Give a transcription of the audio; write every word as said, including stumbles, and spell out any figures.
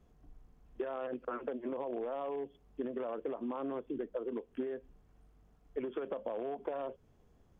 Ya entran también los abogados, tienen que lavarse las manos, desinfectarse los pies, el uso de tapabocas,